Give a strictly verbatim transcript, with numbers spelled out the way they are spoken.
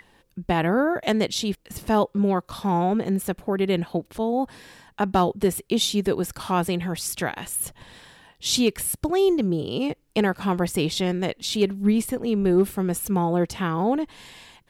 better and that she felt more calm and supported and hopeful about this issue that was causing her stress. She explained to me in our conversation that she had recently moved from a smaller town